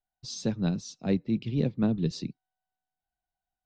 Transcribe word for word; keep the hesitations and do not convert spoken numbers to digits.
Cernas a été grièvement blessé.